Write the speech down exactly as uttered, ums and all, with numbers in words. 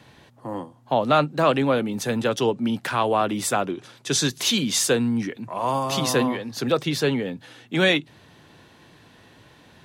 嗯，好、哦，那它有另外的名称叫做米卡瓦里萨鲁，就是替身猿。哦，替身猿，什么叫替身猿？因为